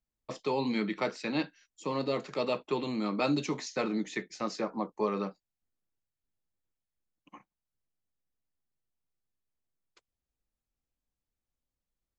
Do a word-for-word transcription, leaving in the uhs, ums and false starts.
adapte olmuyor birkaç sene. Sonra da artık adapte olunmuyor. Ben de çok isterdim yüksek lisans yapmak bu arada.